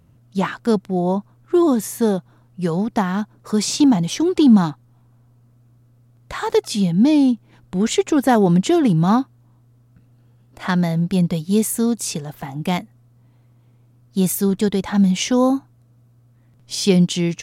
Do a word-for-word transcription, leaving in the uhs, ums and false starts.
雅各伯、若瑟、犹达和西满的兄弟吗？他的姐妹不是住在我们这里吗？他们便对耶稣起了反感。耶稣就对他们说：先知